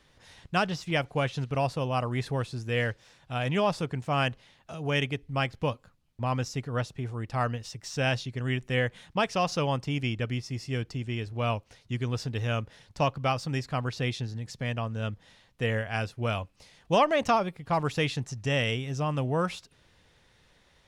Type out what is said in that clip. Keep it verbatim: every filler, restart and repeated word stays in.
Not just if you have questions, but also a lot of resources there. Uh, and you also can find a way to get Mike's book, Mama's Secret Recipe for Retirement Success. You can read it there. Mike's also on T V, W C C O T V as well. You can listen to him talk about some of these conversations and expand on them there as well. Well, our main topic of conversation today is on the worst